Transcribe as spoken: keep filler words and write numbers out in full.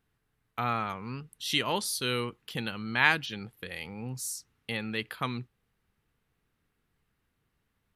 Um, she also can imagine things, and they come